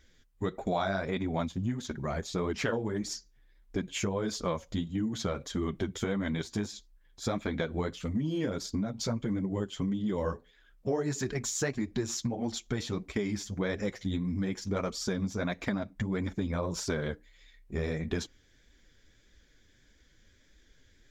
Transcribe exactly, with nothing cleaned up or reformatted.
require anyone to use it, right? So it's sure. always the choice of the user to determine, is this something that works for me, or is not something that works for me, or or is it exactly this small special case where it actually makes a lot of sense and I cannot do anything else uh, uh, in this.